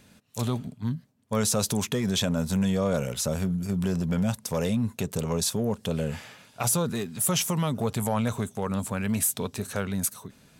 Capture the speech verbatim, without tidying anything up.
Och då, mm. Var det så här stor steg du kände att nu gör jag det? Så här, hur, hur blev det bemött? Var det enkelt eller var det svårt? Eller? Alltså, det, först får man gå till vanliga sjukvården och få en remiss då till Karolinska sjukvården.